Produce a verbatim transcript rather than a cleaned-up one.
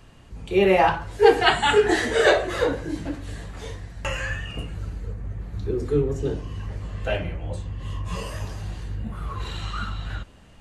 Get out. It was good, wasn't it? Damien was.